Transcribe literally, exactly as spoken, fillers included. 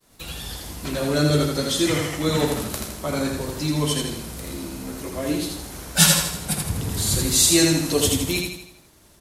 inaugurando los terceros Juegos Paradeportivos en, en nuestro país, seiscientos y pico.